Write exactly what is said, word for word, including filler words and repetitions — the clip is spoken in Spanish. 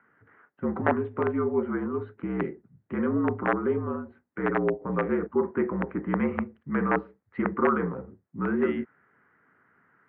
Son como un espacio gozo en los que tiene uno problemas, pero cuando hace deporte como que tiene menos cien problemas. No sé si